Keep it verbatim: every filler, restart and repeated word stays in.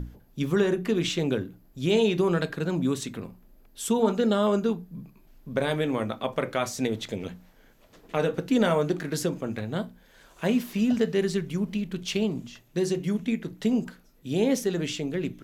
இவ்வளோ இருக்க விஷயங்கள் ஏன் இதுவும் நடக்கிறதுன்னு யோசிக்கணும். ஸோ வந்து நான் வந்து பிராமின் வேண்டாம், அப்பர் காஸ்ட்னே வச்சுக்கோங்களேன், அதை பற்றி நான் வந்து கிரிட்டிசம் பண்ணுறேன்னா I feel that there is a duty to change, there is a duty to think. ஏன் சில விஷயங்கள் இப்படி